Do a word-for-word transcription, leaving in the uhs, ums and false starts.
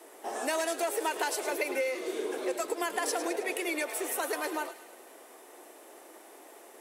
Não, eu não trouxe martaxa pra vender. Eu tô com martaxa muito pequenininha, eu preciso fazer mais martaxa.